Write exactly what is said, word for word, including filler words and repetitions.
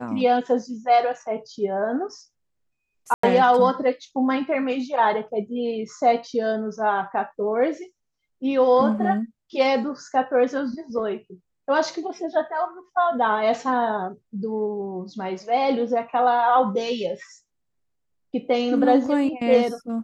crianças de zero a sete anos. Certo. Aí a outra é tipo uma intermediária, que é de sete anos a quatorze, e outra uhum. que é dos quatorze aos dezoito. Eu acho que você já até ouviu falar, essa dos mais velhos é aquela Aldeias, que tem no Não Brasil conheço. inteiro.